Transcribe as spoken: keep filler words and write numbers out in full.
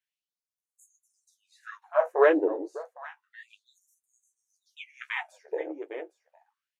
referendums in the city of Amsterdam